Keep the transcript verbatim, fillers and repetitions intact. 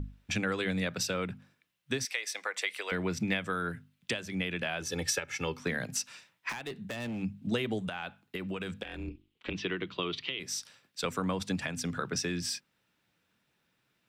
mentioned earlier in the episode, this case in particular was never designated as an exceptional clearance. Had it been labeled that, it would have been considered a closed case. So for most intents and purposes,